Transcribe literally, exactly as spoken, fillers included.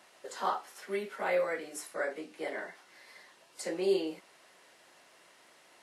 the top three priorities for a beginner. To me,